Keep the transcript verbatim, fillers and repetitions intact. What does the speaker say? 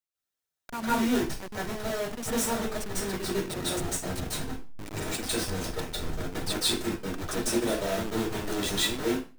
Cam mult. Adică trebuie să văd că se înțelege de ce asta face. Nu știu ce să ne zică. Ce tip? Țigla la două mii douăzeci și doi?